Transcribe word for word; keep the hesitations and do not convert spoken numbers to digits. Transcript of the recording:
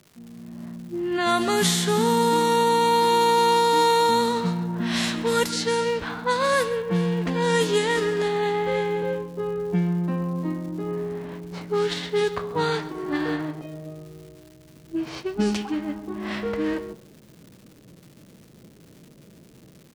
那么说，我真怕你的眼泪就是挂在你心田的